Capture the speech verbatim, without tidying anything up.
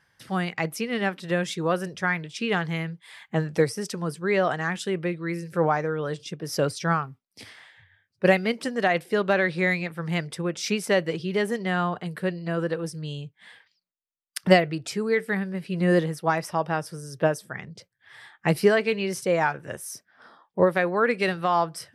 point, I'd seen enough to know she wasn't trying to cheat on him and that their system was real and actually a big reason for why their relationship is so strong. But I mentioned that I'd feel better hearing it from him, to which she said that he doesn't know and couldn't know that it was me. That it'd be too weird for him if he knew that his wife's hall pass was his best friend. I feel like I need to stay out of this. Or if I were to get involved,